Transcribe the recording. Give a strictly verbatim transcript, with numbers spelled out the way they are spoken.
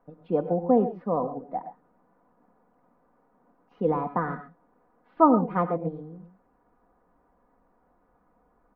绝不会错误的。起来吧，奉他的名。